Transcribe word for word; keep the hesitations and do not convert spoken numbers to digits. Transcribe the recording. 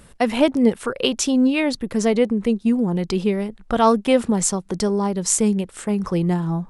I've hidden it for eighteen years because I didn't think you wanted to hear it, but I'll give myself the delight of saying it frankly now.